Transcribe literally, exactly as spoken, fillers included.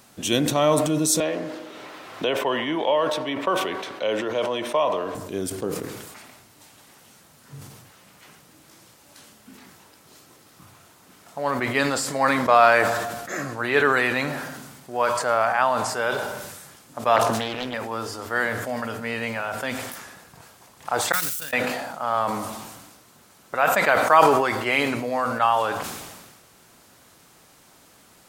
Gentiles do the same. Therefore, you are to be perfect as your heavenly Father is perfect. I want to begin this morning by reiterating what uh, Alan said about the meeting. It was a very informative meeting, and I think, I was trying to think, um, but I think I probably gained more knowledge